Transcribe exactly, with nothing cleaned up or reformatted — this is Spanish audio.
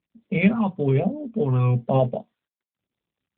era apoyado por el Papa.